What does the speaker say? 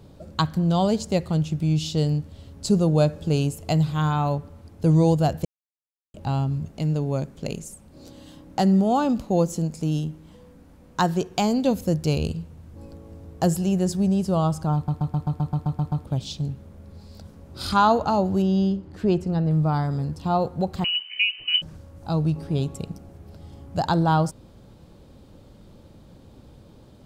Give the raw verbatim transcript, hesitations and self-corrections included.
acknowledge their contribution to the workplace and how the role that they play um, in the workplace. And more importantly, at the end of the day, as leaders, we need to ask our, our, our, our, our question. How are we creating an environment? How, what kind of are we creating that allows